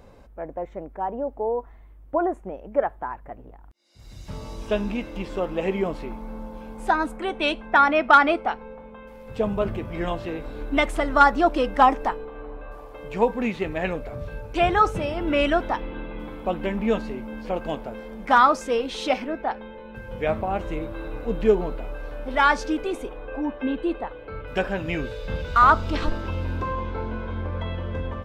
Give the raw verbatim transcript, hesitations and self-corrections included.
प्रदर्शनकारियों को पुलिस ने गिरफ्तार कर लिया। संगीत की स्वर लहरियों से सांस्कृतिक ताने बाने तक, चंबल के पीड़ों से नक्सलवादियों के गढ़ तक, झोपड़ी से महलों तक, ठेलों से मेलों तक, पगडंडियों से सड़कों तक, गांव से शहरों तक, व्यापार से उद्योगों तक, राजनीति से कूटनीति तक, दखन न्यूज आपके हाथ।